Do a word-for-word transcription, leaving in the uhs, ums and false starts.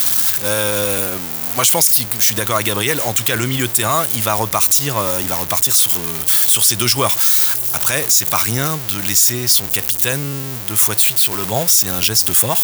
Euh, moi je pense que je suis d'accord avec Gabriel, en tout cas le milieu de terrain il va repartir, euh, il va repartir sur, euh, sur ces deux joueurs. Après c'est pas rien de laisser son capitaine deux fois de suite sur le banc, c'est un geste fort.